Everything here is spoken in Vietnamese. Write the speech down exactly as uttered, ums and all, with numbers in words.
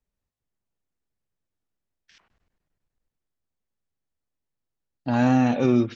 À, ừ,